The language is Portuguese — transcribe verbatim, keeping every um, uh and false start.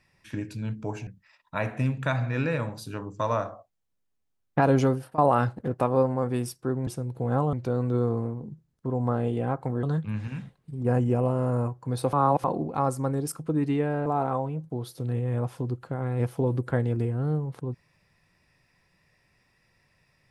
inscrito no imposto. Aí tem o Carnê-Leão, você já ouviu falar? Cara, eu já ouvi falar. Eu tava uma vez perguntando com ela, perguntando por uma I A, conversando, né? Uhum. E aí ela começou a falar o- as maneiras que eu poderia declarar um imposto, né? Ela falou do, car... ela falou do carnê-leão, falou